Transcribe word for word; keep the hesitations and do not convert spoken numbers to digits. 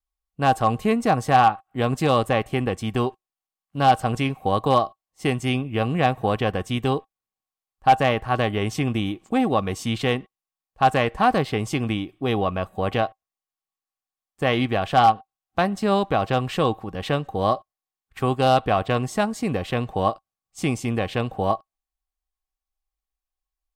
那从天降下仍旧在天的基督，那曾经活过现今仍然活着的基督，他在他的人性里为我们牺牲，他在他的神性里为我们活着。在语表上，斑鸠表征受苦的生活，雏鸽表征相信的生活，信心的生活。